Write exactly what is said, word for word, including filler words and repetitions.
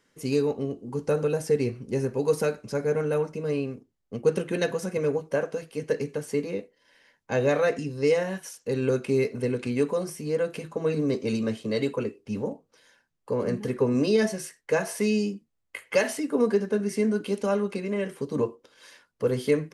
sigue gu- gustando la serie. Y hace poco sa- sacaron la última y encuentro que una cosa que me gusta harto es que esta, esta serie agarra ideas en lo que, de lo que yo considero que es como el, me- el imaginario colectivo. Como, entre Ujú. comillas, es casi, casi como que te están diciendo que esto es algo que viene en el futuro. Por ejemplo,